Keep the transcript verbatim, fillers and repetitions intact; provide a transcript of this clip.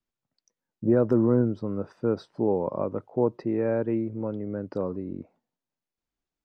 The other rooms on the first floor are the Quartieri Monumentali.